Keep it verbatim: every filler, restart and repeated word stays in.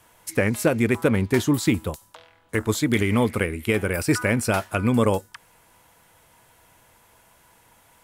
assistenza direttamente sul sito. È possibile inoltre richiedere assistenza al numero